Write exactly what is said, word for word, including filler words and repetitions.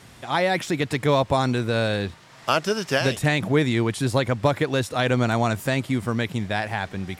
I actually get to go up onto the onto the tank. the tank with you, which is like a bucket list item, and I want to thank you for making that happen because